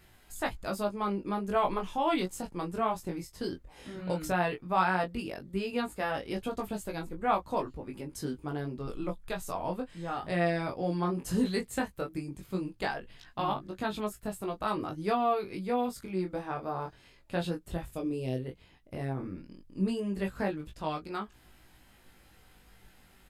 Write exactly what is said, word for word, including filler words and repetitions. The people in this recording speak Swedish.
sätt. Alltså att man, man, drar, man har ju ett sätt man dras till en viss typ. Mm. Och så här, vad är det? Det är ganska, jag tror att de flesta har ganska bra koll på vilken typ man ändå lockas av. Ja. Eh, och man tydligt sett att det inte funkar. Ja, mm. Då kanske man ska testa något annat. Jag, jag skulle ju behöva kanske träffa mer eh, mindre självupptagna.